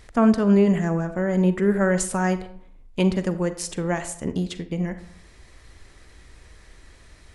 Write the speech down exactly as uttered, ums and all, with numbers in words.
Not until noon, however, and he drew her aside into the woods to rest and eat her dinner.